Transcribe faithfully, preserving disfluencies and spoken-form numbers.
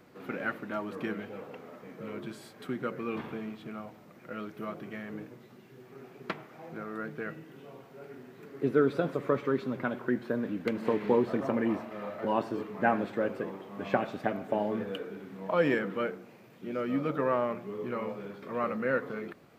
for the effort that was given. You know, just tweak up a little things, you know, early throughout the game, and you know, we're right there. Is there a sense of frustration that kind of creeps in that you've been so close in some of these losses down the stretch that the shots just haven't fallen? Oh yeah, but you know, you look around, you know, around America,